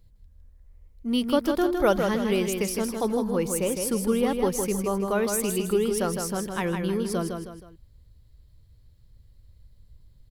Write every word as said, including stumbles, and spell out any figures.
নিকটতম প্ৰধান ৰেল ষ্টেচনসমূহ হৈছে চুবুৰীয়া পশ্চিম বংগৰ শিলিগুৰি জংচন আৰু নিউ জলপাইগুৰি।